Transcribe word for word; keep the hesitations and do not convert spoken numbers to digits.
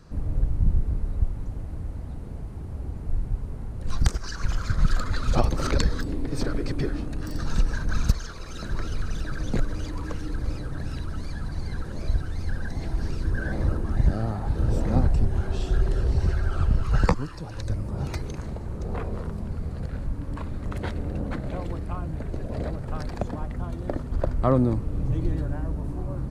Oh, cadê? Esse vai ver que peixe. Ah, senhora, que peixe. Muito alto, caramba. I don't know.